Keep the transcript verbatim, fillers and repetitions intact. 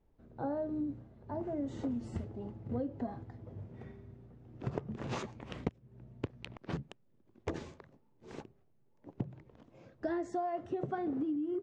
Um, I gotta see something. Wait back. Guys, sorry I can't find the